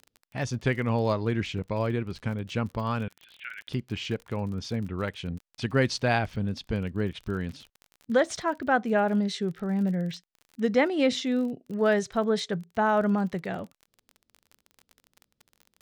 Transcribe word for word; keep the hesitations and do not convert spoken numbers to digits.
Hasn't taken a whole lot of leadership. All he did was kind of jump on and just try to keep the ship going in the same direction. It's a great staff, and it's been a great experience. Let's talk about the autumn issue of Parameters. The Demi issue was published about a month ago.